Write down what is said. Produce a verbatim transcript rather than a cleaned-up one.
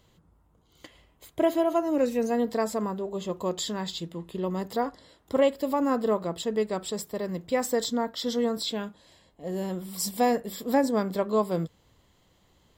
W preferowanym rozwiązaniu trasa ma długość około trzynaście i pół kilometra. Projektowana droga przebiega przez tereny piaseczne, krzyżując się z węzłem drogowym